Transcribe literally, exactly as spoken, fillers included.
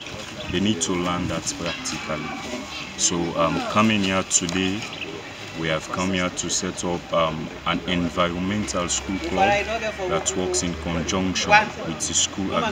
They need to learn that practically. So um, coming here today, we have come here to set up um, an environmental school club that works in conjunction with the school